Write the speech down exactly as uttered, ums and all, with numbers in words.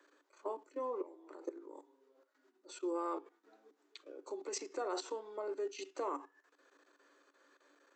proprio l'ombra dell'uomo, la sua complessità, la sua malvagità.